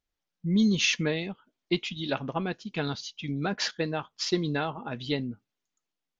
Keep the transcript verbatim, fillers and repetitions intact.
Mini Schmeir étudie l'art dramatique à l'Institut Max Reinhardt Seminar à Vienne.